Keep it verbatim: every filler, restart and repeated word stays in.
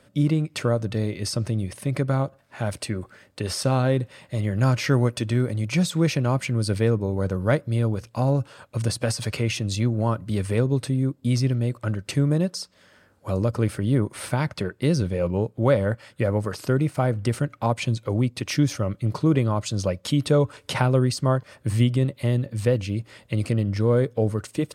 Eating throughout the day is something you think about, have to decide, and you're not sure what to do, and you just wish an option was available where the right meal with all of the specifications you want be available to you, easy to make, under two minutes. Well, luckily for you, Factor is available where you have over thirty-five different options a week to choose from, including options like keto, calorie smart, vegan, and veggie, and you can enjoy over fifty